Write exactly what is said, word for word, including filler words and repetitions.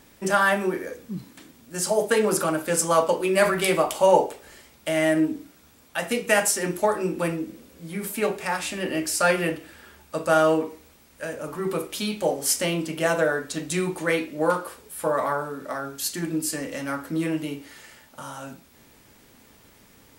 Time, we, this whole thing was going to fizzle out, but we never gave up hope. And I think that's important when you feel passionate and excited about a, a group of people staying together to do great work for our, our students and our community. Uh,